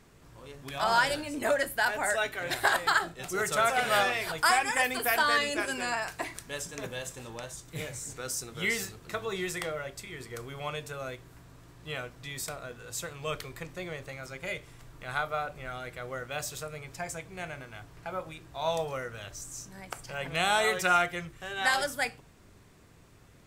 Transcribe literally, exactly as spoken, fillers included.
Oh, yeah. We all oh, I didn't even notice that part. That's like our thing. It's, we were talking about like patent pending, patent pending, patent pending. Best in the best in the West. Yes. Best in the best. Years, a couple of years ago, or like two years ago, we wanted to like, you know, do some a, a certain look, and we couldn't think of anything. I was like, hey, you know, how about you know, like I wear a vest or something? And Tech's like, no, no, no, no. How about we all wear vests? Nice. Like now you're talking. That was like.